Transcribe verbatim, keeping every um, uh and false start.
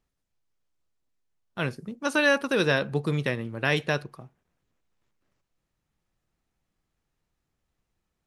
あるんですよね。まあ、それは例えばじゃあ僕みたいな今、ライターとか、